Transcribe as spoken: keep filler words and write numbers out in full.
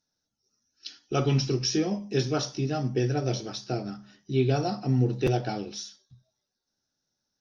La construcció és bastida amb pedra desbastada, lligada amb morter de calç.